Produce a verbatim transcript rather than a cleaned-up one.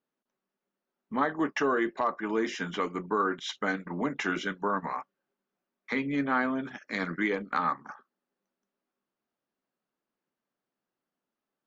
Migratory populations of the bird spend winters in Burma, Hainan Island and Vietnam.